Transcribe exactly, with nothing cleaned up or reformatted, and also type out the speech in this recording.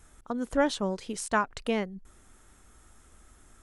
On the threshold he stopped again.